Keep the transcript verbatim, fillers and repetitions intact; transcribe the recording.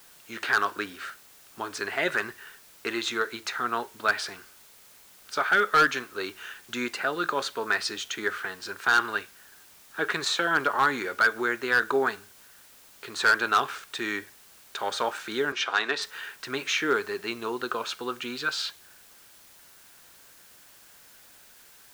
you cannot leave. Once in heaven, it is your eternal blessing. So how urgently do you tell the gospel message to your friends and family? How concerned are you about where they are going? Concerned enough to toss off fear and shyness to make sure that they know the gospel of Jesus?